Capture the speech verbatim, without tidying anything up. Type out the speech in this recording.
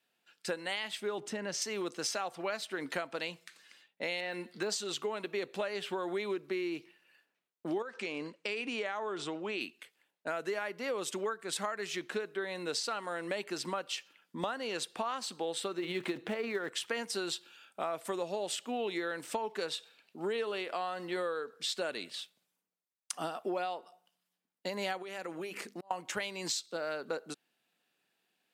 to Nashville, Tennessee with the Southwestern Company. And this is going to be a place where we would be working eighty hours a week. Uh, the idea was to work as hard as you could during the summer and make as much money as possible so that you could pay your expenses uh, for the whole school year and focus really on your studies. Uh, well, anyhow, we had a week-long training uh,